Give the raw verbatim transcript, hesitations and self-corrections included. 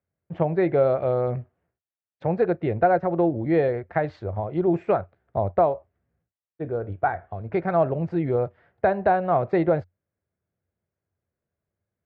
从这个呃从这个点大概差不多五月开始哈、哦，一路算哦到这个礼拜哦，你可以看到融资余额单单哦这一段